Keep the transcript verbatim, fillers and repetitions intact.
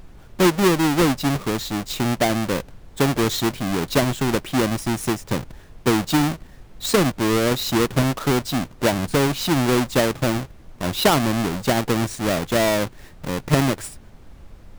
被列入未经核实清单的中国实体有江苏的 P M C System、北京盛博协通科技、广州信威交通、哦、厦门有一家公司啊叫呃 Pemex